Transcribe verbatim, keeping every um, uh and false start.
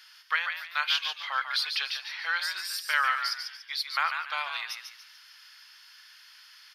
Banff National Park suggests Harris's sparrows use mountain valleys